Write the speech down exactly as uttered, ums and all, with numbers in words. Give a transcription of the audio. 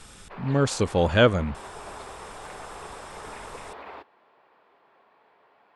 Merciful heaven!